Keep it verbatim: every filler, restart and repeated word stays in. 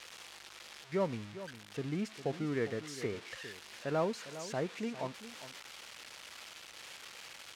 Wyoming, the least populated state, allows cycling on